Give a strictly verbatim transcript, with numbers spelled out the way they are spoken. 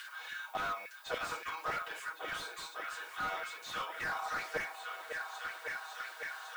Um, so there's a number of different uses. Um, so yeah, I think, yeah, I think, I think.